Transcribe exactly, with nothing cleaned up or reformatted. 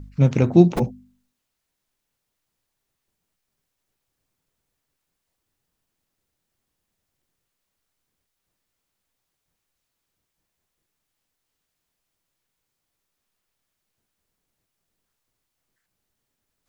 Me preocupo.